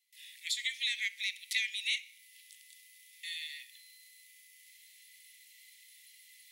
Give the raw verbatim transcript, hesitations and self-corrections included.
Moi, ce que je voulais rappeler pour terminer, euh,